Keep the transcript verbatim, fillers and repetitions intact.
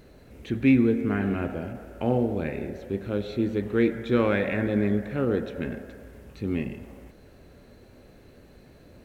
to be with my mother always, because she's a great joy and an encouragement to me.